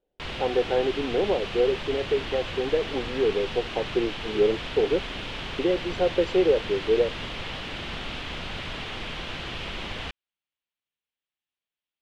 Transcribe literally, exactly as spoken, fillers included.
tam detayını bilmiyorum ama böyle künefe içerisinde uyuyor. Böyle çok tatlı bir görüntüsü oluyor. Bir de biz hatta şey de yapıyoruz. Böyle